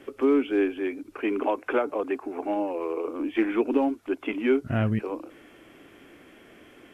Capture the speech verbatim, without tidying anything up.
Peu, j'ai, j'ai pris une grande claque en découvrant euh, Gilles Jourdan de Tilieu. Ah oui.